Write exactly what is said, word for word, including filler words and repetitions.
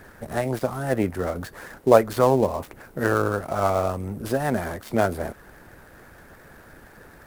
anxiety drugs like Zoloft or um, Xanax, not Xanax.